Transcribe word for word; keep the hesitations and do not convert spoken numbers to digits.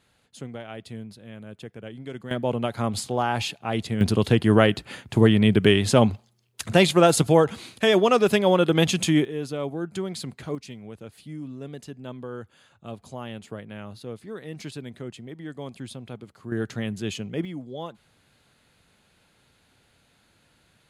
swing by iTunes and uh, check that out. You can go to grantbaldwin.com slash iTunes. It'll take you right to where you need to be. So thanks for that support. Hey, one other thing I wanted to mention to you is uh, we're doing some coaching with a few limited number of clients right now. So if you're interested in coaching, maybe you're going through some type of career transition, maybe you want